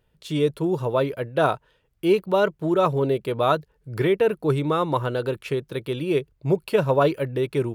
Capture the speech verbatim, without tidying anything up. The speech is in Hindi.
चिएथू हवाई अड्डा, एक बार पूरा होने के बाद, ग्रेटर कोहिमा महानगर क्षेत्र के लिए मुख्य हवाई अड्डे के रूप